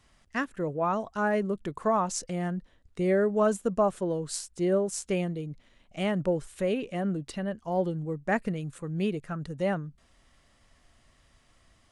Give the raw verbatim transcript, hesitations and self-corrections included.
After a while, I looked across, and there was the buffalo still standing, and both Fay and Lieutenant Alden were beckoning for me to come to them.